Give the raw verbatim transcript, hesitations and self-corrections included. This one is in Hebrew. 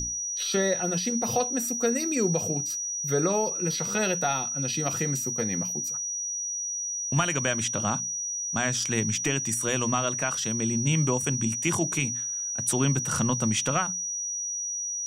שאנשים פחות מסוכנים יהיו בחוץ, ולא לשחרר את האנשים הכי מסוכנים החוצה. ומה לגבי המשטרה? מה יש למשטרת ישראל לומר על כך שהם מלינים באופן בלתי חוקי עצורים בתחנות המשטרה?